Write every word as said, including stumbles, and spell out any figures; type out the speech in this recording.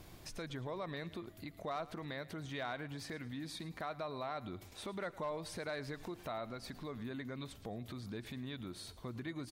pista de rolamento e quatro metros de área de serviço em cada lado, sobre a qual será executada a ciclovia ligando os pontos definidos. Rodrigo